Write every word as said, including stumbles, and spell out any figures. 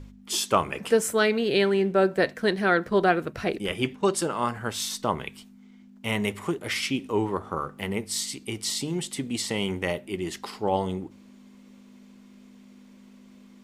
stomach. The slimy alien bug that Clint Howard pulled out of the pipe. Yeah, he puts it on her stomach, and they put a sheet over her, and it's it seems to be saying that it is crawling.